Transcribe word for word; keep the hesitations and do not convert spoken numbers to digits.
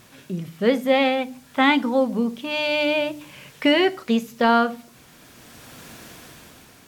Il faisait un gros bouquet que Christophe